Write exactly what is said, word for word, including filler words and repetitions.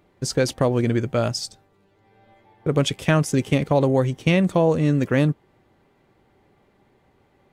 This guy's probably going to be the best. Got a bunch of counts that he can't call to war. He can call in the Grand